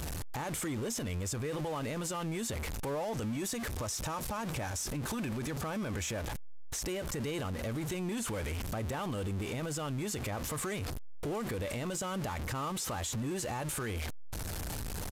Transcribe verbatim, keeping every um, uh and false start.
Ad-free listening is available on Amazon Music for all the music plus top podcasts included with your Prime membership. Stay up to date on everything newsworthy by downloading the Amazon Music app for free or go to amazon dot com slash news ad free.